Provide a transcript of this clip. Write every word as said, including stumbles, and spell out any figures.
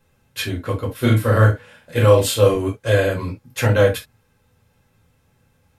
to cook up food for her. It also um, turned out